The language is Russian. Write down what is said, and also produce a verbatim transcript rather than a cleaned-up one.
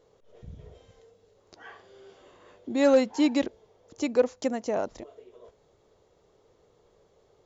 белый тигр в кинотеатре